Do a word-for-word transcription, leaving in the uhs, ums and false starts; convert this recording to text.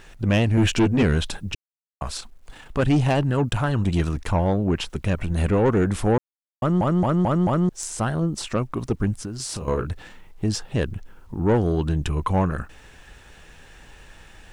The man who stood nearest, Joss. But he had no time to give the call which the captain had ordered, for one, one, one, one, one silent stroke of the prince's sword, his head rolled into a corner.